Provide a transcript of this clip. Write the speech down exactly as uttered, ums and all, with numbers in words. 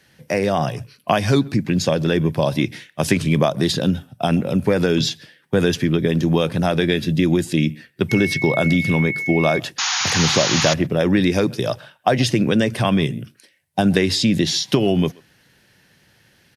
A I. I hope people inside the Labour Party are thinking about this and, and, and where those where those people are going to work and how they're going to deal with the, the political and the economic fallout. I kind of slightly doubt it, but I really hope they are. I just think when they come in and they see this storm of